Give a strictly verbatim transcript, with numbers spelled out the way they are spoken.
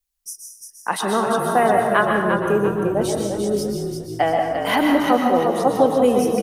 عشان أعرف فعلًا أعمل maintain الconnection use آآ أهم خطوة والخطوة الbasic